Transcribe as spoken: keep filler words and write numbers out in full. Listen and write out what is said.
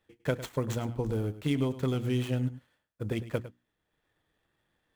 cut, for example, the cable television, they cut